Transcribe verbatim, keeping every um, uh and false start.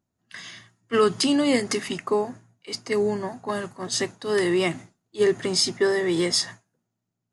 Plotino identificó este uno con el concepto de bien y el principio de belleza.